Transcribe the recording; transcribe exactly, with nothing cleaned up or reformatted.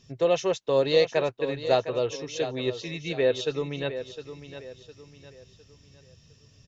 La sua storia è caratterizzata dal susseguirsi di diverse dominazioni.